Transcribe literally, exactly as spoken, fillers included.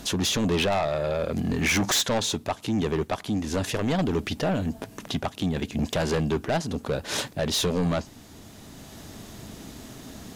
solution déjà euh, jouxtant ce parking. Il y avait le parking des infirmières de l'hôpital, un petit parking avec une quinzaine de places, donc euh, elles seront maintenant